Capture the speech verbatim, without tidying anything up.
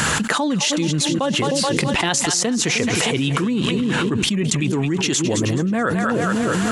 College students' budgets could pass the censorship of Hetty Green, reputed to be the richest woman in America.